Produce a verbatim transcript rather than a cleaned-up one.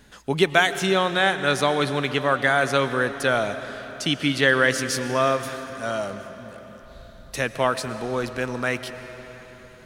We'll get back to you on that, and as always, want to give our guys over at uh, T P J Racing some love. Uh, Ted Parks and the boys, Ben LeMay